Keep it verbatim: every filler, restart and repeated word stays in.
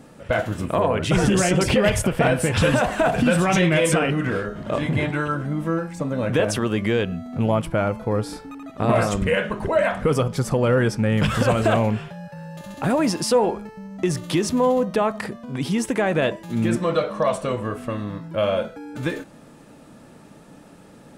Backwards and forwards. Oh, Jesus. He writes, okay. he writes the fan fiction. He's that's running Jake that site. Hooter. Jake Ander Hoover, something like that's that. That's really good. And Launchpad, of course. Um, Launchpad McQuack. Who has a just hilarious name just on his own. I always... So, is Gizmo Duck... He's the guy that... Gizmo Duck crossed over from... Uh, the,